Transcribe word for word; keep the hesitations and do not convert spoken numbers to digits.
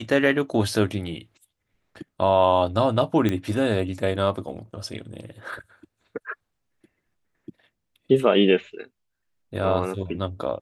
イタリア旅行した時に、ああ、な、ナポリでピザ屋やりたいなとか思ってましたけどね。ピザいいですね。いやー、ああ、なんかそう、なんか、